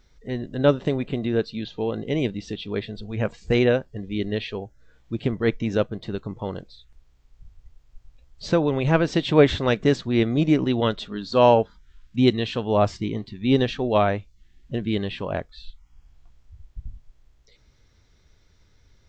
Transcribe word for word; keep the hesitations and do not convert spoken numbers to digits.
And another thing we can do that's useful in any of these situations, if we have theta and V initial, we can break these up into the components. So when we have a situation like this, we immediately want to resolve V initial velocity into V initial y and V initial x.